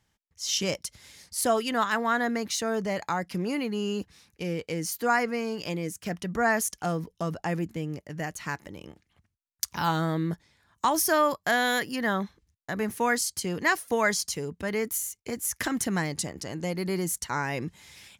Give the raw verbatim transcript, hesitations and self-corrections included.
shit. So, you know, I want to make sure that our community is, is thriving and is kept abreast of, of everything that's happening. Um, also, uh, you know, I've been forced to, not forced to, but it's it's come to my attention that it, it is time